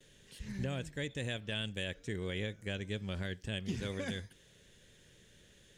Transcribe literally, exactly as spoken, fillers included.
No, it's great to have Don back, too. You got to give him a hard time. He's over there